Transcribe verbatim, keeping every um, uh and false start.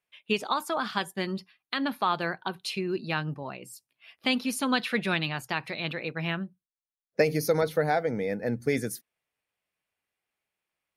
He's also a husband and the father of two young boys. Thank you so much for joining us, Doctor Andrew Abraham. Thank you so much for having me. And, and please, it's